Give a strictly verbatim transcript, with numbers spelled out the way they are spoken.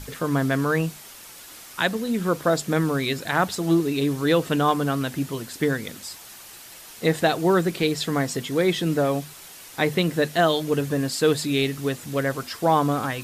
from my memory. I believe repressed memory is absolutely a real phenomenon that people experience. If that were the case for my situation, though, I think that L would have been associated with whatever trauma I